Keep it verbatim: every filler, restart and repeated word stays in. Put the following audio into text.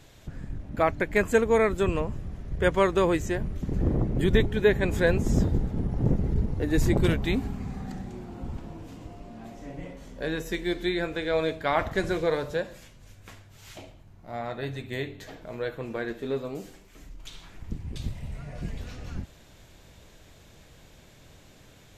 কার্ডটা ক্যান্সেল করার জন্য পেপার দেওয়া হয়েছে। যদি একটু দেখেন ফ্রেন্ডস, এই যে সিকিউরিটি, এই যে সিকিউরিটি, এখান থেকে অনেক কার্ড ক্যান্সেল করা হচ্ছে। আর এই যে গেট, আমরা এখন বাইরে চলে যাবো।